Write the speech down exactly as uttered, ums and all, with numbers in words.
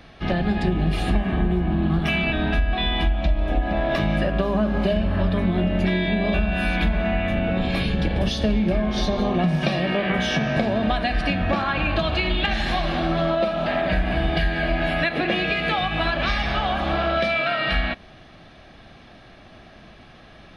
Peine de la forma vedo a deco domanti και πως τελειώσαν όλα θέλω να σου πω μα δεν χτυπάει το τηλέφωνο με πνίγει το παράπονο